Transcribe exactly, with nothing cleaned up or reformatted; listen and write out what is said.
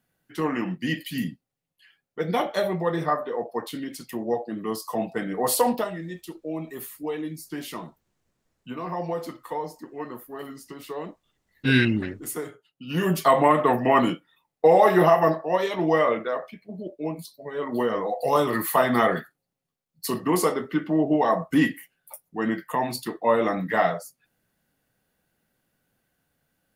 petroleum, B P. But not everybody have the opportunity to work in those companies. Or sometimes you need to own a fueling station. You know how much it costs to own a fueling station? Mm. It's a huge amount of money. Or you have an oil well. There are people who own oil well or oil refinery. So those are the people who are big when it comes to oil and gas.